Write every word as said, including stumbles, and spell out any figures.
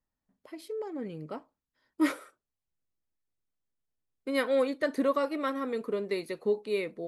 팔십만 원인가? 그냥 어 일단 들어가기만 하면 그런데 이제 거기에 뭐